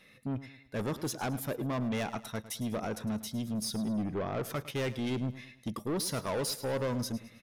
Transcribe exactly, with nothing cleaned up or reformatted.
Da wird es einfach immer mehr attraktive Alternativen zum Individualverkehr geben. Die große Herausforderung sind